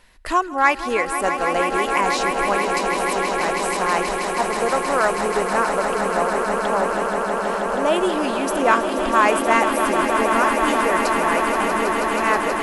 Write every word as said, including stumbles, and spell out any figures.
"Come right here," said the lady, as she pointed to the seat by the side of a little girl who did not look remotely contorted. "The lady who usually occupies that seat will not be here tonight, and you can have it."